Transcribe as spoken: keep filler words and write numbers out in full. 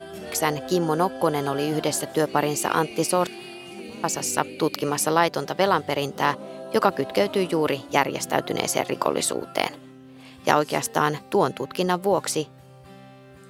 Kimmo Nokkonen oli yhdessä työparinsa Antti Sortassa tutkimassa laitonta velanperintää, joka kytkeytyy juuri järjestäytyneeseen rikollisuuteen. Ja oikeastaan tuon tutkinnan vuoksi